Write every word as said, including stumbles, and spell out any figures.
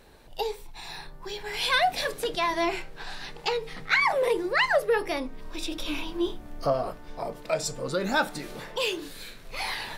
If we were handcuffed together and, ow, my leg was broken, would you carry me? Uh, I suppose I'd have to.